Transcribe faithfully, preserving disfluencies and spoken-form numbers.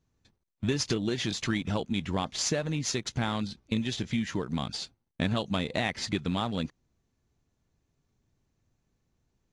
This delicious treat helped me drop seventy-six pounds in just a few short months and helped my ex get the modeling